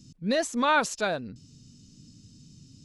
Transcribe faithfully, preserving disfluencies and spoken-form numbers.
Miss Marston!